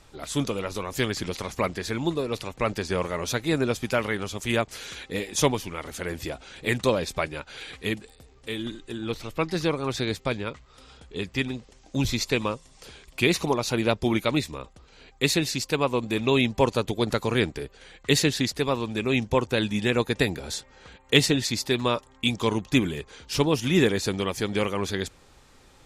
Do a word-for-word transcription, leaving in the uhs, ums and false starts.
el asunto de las donaciones y los trasplantes, el mundo de los trasplantes de órganos. Aquí en el Hospital Reina Sofía eh, somos una referencia en toda España. Eh, el, el, los trasplantes de órganos en España eh, tienen un sistema que es como la sanidad pública misma. Es el sistema donde no importa tu cuenta corriente. Es el sistema donde no importa el dinero que tengas. Es el sistema incorruptible. Somos líderes en donación de órganos en España.